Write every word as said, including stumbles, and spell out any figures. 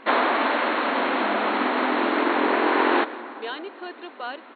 میانہِ خٲطرٕ پر